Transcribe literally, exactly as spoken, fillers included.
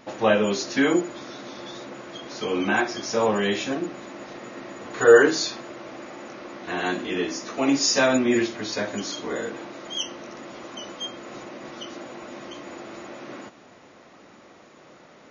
Apply those two. So the max acceleration occurs, and it is twenty-seven meters per second squared.